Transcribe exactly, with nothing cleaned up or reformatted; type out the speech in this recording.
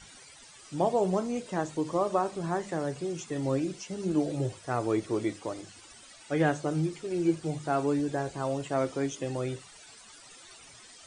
ما به عنوان یک کسب و کار باید تو هر شبکه اجتماعی چه نوع محتوایی تولید کنیم؟ آیا اصلا میتونیم یک محتوایی رو در تمام شبکه‌های اجتماعی